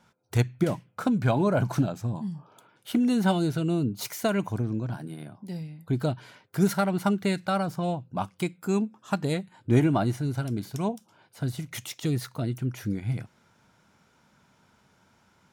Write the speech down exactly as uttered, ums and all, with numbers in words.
대병, 큰 병을 앓고 나서 음. 힘든 상황에서는 식사를 거르는 건 아니에요. 네. 그러니까 그 사람 상태에 따라서 맞게끔 하되 뇌를 많이 쓰는 사람일수록 사실 규칙적인 습관이 좀 중요해요.